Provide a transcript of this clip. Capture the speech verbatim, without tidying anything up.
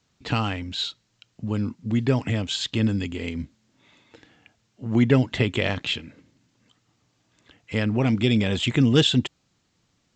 times when we don't have skin in the game, we don't take action. And what I'm getting at is you can listen to